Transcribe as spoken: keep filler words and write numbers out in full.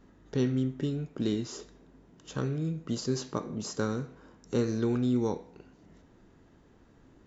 Pemimpin Place Changi Business Park Vista and Lornie Walk